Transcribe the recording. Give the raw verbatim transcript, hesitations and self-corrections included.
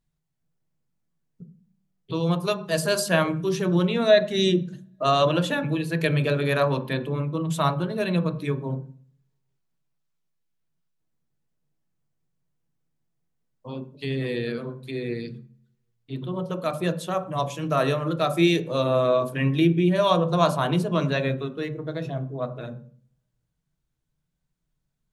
तो मतलब ऐसा शैम्पू से वो नहीं होगा कि अ, मतलब शैम्पू जैसे केमिकल वगैरह होते हैं तो उनको नुकसान तो नहीं करेंगे पत्तियों को? Okay okay. ये तो मतलब काफी अच्छा आपने ऑप्शन बता दिया, मतलब काफी फ्रेंडली भी है और मतलब आसानी से बन जाएगा, तो, तो एक रुपए का शैम्पू आता है।